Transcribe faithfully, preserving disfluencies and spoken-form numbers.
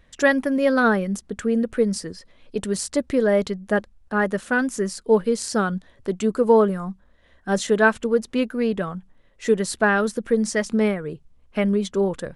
strengthen the alliance between the princes, it was stipulated that either Francis or his son, the Duke of Orleans, as should afterwards be agreed on, should espouse the Princess Mary, Henry's daughter.